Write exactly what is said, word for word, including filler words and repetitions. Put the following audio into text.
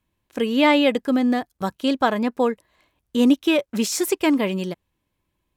Free ആയി എടുക്കുമെന്ന് വക്കീൽ പറഞ്ഞപ്പോൾ എനിക്ക് വിശ്വസിക്കാൻ കഴിഞ്ഞില്ല!